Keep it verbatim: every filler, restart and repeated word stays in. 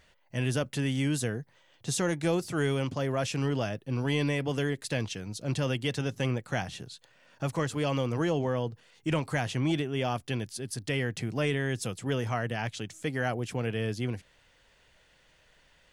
and it is up to the user to sort of go through and play Russian roulette and re-enable their extensions until they get to the thing that crashes. Of course, we all know in the real world, you don't crash immediately often. It's it's a day or two later, so it's really hard to actually figure out which one it is. Even if